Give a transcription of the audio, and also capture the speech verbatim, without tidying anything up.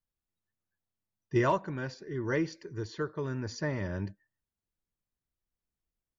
The alchemists erased the circle in the sand